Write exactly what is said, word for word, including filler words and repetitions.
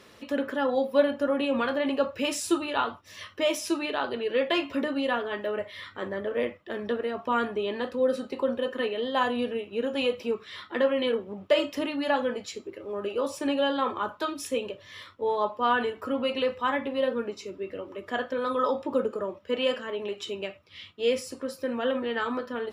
இருக்கிற ஒவ்வொருத்தருடைய மனதில் நீங்க பேசுவீராக பேசுவீராக நீர் இரட்டைப்படுவீராக ஆண்டவரே. அந்த ஆண்டவரே ஆண்டவரே அப்பா அந்த எண்ணத்தோடு சுத்தி கொண்டிருக்கிற எல்லாரையும் இருதயத்தையும் ஆண்டவரே நீர் உடை தெரிவீராக ஜெபிக்கிறோம். உங்களுடைய யோசனைகள் எல்லாம் அர்த்தம் செய்யுங்க. ஓ அப்பா நீர் கிருபைகளை பாராட்டுவீராக ஜெபிக்கிறோம். உடைய கரத்துல நாங்கள் ஒப்பு கொடுக்கிறோம். பெரிய காரியங்களை செய்யுங்க. இயேசு கிறிஸ்துவின் வல்லமையுள்ள நாமத்தால்